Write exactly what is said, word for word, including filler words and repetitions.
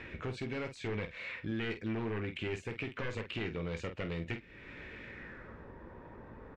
in considerazione le loro richieste. Che cosa chiedono esattamente?